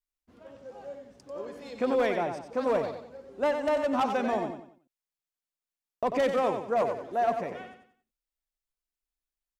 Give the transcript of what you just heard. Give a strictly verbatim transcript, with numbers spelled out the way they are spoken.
Come away, guys. Come away. Let, let them have their moment. Okay, bro, bro. Let, okay.